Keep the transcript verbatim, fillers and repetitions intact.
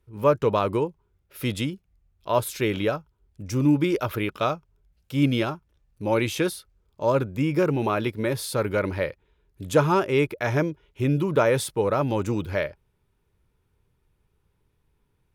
و Tobago, Fiji, Australia, جنوبی افریقہ، Kenya, Mauritius اور دیگر ممالک میں سرگرم ہے جہاں ایک اہم ہندو ڈایاسپورا موجود ہے۔